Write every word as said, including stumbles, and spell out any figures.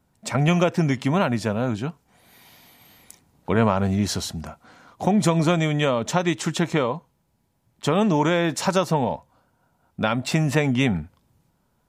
작년 같은 느낌은 아니잖아요. 그죠? 올해 많은 일이 있었습니다. 홍정선님은요. 차디 출첵해요. 저는 올해 사자성어 남친 생김